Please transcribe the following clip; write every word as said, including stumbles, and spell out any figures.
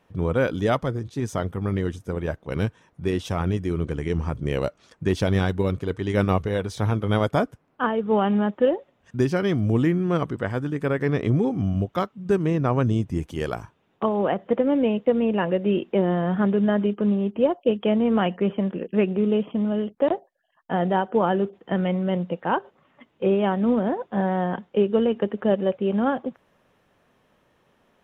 නුවර ලියාපදිංචි සංක්‍රමණ නියෝජිතවරයක් වන දේශානි දියුණුගලගේ මහත්මියව. දේශානි ආයුබෝවන් කියලා පිළිගන්නවා අපේ වැඩසටහනට නැවතත්. ආයුබෝවන් මත. දේශානි මුලින්ම අපි පැහැදිලි කරගෙන ඉමු මොකක්ද මේ නව නීතිය කියලා. ඔව් ඇත්තටම මේක මේ ළඟදී හඳුන්වා දීපු නීතියක්. ඒ කියන්නේ මයිග්‍රේෂන් රෙගියුලේෂන් වලට දාපු අලුත් ඇමෙන්ඩ්මන්ට් එකක්. ඒ අනුව ඒගොල්ලෝ එකතු කරලා තියෙනවා